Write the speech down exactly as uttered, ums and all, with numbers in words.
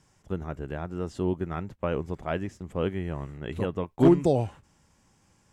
drin hatte. Der hatte das so genannt bei unserer dreißigsten Folge hier. Und hier der Gunther.